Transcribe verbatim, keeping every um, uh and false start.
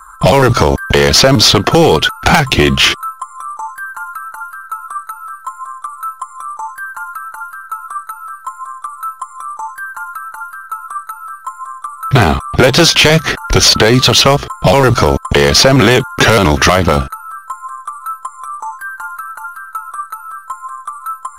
Oracle A S M Support Package. Now, let us check the status of Oracle A S M lib kernel driver.